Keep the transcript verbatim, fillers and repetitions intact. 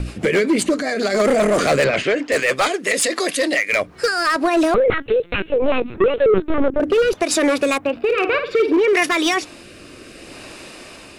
Pero he visto caer la gorra roja de la suerte de Bart de ese coche negro. Oh, abuelo, una pista genial. Me ha demostrado por qué las personas de la tercera edad sois miembros valiosos.